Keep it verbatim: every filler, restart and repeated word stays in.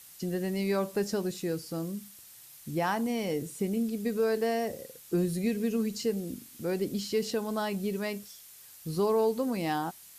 Şimdi de New York'ta çalışıyorsun. Yani senin gibi böyle özgür bir ruh için böyle iş yaşamına girmek zor oldu mu ya?